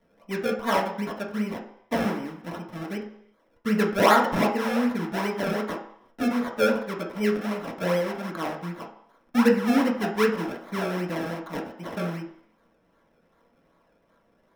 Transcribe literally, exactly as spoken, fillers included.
with the part of Mister Please W, Mister with the bright macaroons and bullet dollars, who was first with the pavement of whales and gardens, with the rule of the British slowly down the coast, the summary.